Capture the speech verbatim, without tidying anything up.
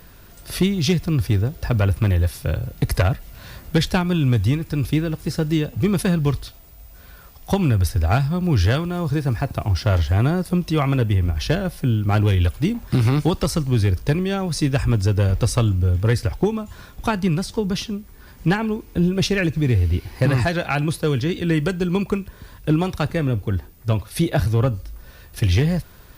في جهة النفيذة تحب على ثمانية آلاف هكتار باش تعمل مدينة النفيذة الاقتصادية بما فيها البورت. قمنا باستدعاهم وجاونا وخذيتهم حتى اون شارج هنا فهمتي وعملنا بهم اعشاء مع الوالي القديم واتصلت بوزير التنميه وسيد احمد زاد اتصل برئيس الحكومه وقاعدين نسقوا باش نعملوا المشاريع الكبيره هذه. هذا حاجه على المستوى الجاي اللي يبدل ممكن المنطقه كامله بكلها. دونك في اخذ ورد في الجهه